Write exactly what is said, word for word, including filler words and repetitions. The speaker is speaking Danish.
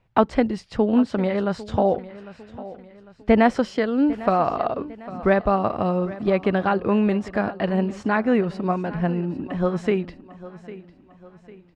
autentisk tone, som jeg ellers tror. Den er så sjælden for rapper og ja, generelt unge mennesker, at han snakkede jo som om, at han havde set